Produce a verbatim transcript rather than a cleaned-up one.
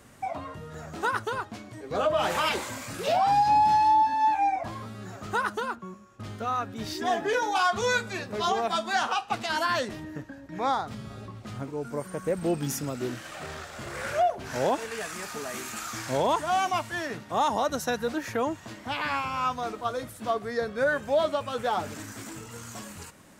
Agora vai, vai! Tá, bichinho. Você viu o bagulho, filho? Agora... Falou que o bagulho é rápido pra caralho. Mano. A GoPro fica até bobo em cima dele. Ó. Ó. Chama, filho. Ó, a roda sai até do chão. Ah, mano, falei que esse bagulho é nervoso, rapaziada.